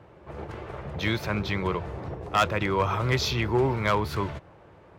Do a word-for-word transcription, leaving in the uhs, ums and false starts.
じゅうさんじごろ、辺りを激しい豪雨が襲う。